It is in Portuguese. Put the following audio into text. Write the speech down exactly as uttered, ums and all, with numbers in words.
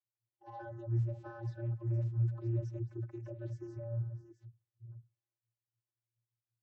Nada vai ser fácil, é porque eu sempre fiquei tão precisando.